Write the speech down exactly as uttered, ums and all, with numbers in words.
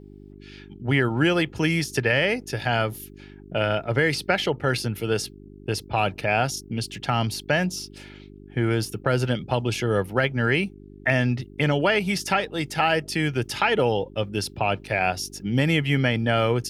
We are really pleased today to have uh, a very special person for this this podcast, Mister Tom Spence, who is the president and publisher of Regnery. And in a way, he's tightly tied to the title of this podcast. Many of you may know it's